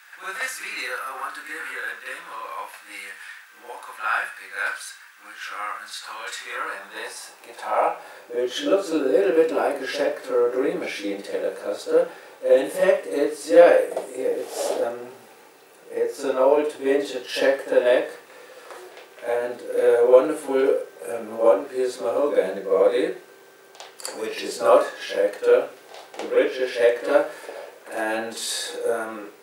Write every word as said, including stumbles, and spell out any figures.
With this video I want to give you a demo of the Walk of Life pickups which are installed here in this guitar, which looks a little bit like a Schecter Dream Machine Telecaster. In fact, it's yeah, it's um, it's an old vintage Schecter neck and a wonderful um, one-piece mahogany body, which is not Schecter. The bridge is Schecter, and um,